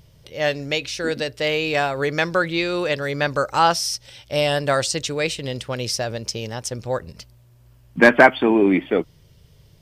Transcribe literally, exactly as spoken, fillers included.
and make sure that they uh, remember you and remember us and our situation in twenty seventeen. That's important. That's absolutely so.